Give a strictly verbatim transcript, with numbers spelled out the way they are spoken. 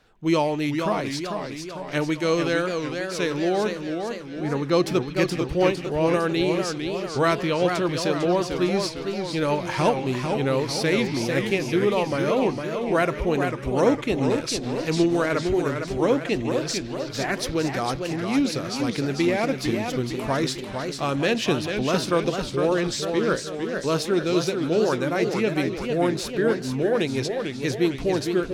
We all need we Christ. All need, we all need and we go and there, we go there and say, Lord, say, Lord, you know, we go to the we get to the point, we're on our knees, we're at the altar, we say, Lord, please, you know, help me, you know, save me. I can't do it on my own. We're at a point of brokenness. And when we're at a point of brokenness, that's when God can use us. Like in the Beatitudes, when Christ uh, mentions, blessed are the poor in spirit. Blessed are those that mourn. That idea of being poor in spirit and mourning is, is being poor in spirit